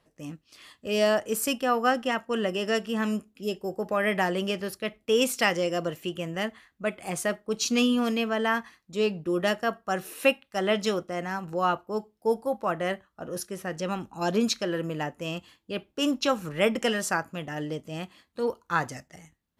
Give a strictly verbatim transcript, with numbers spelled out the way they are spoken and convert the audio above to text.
सकते हैं। इससे क्या होगा कि आपको लगेगा कि हम ये कोको पाउडर डालेंगे तो उसका टेस्ट आ जाएगा बर्फ़ी के अंदर, बट ऐसा कुछ नहीं होने वाला। जो एक डोडा का परफेक्ट कलर जो होता है ना, वो आपको कोको पाउडर और उसके साथ जब हम ऑरेंज कलर मिलाते हैं या पिंच ऑफ रेड कलर साथ में डाल लेते हैं तो आ जाता है।